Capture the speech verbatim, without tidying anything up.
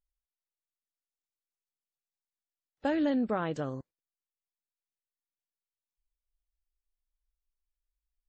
Bolen bridle.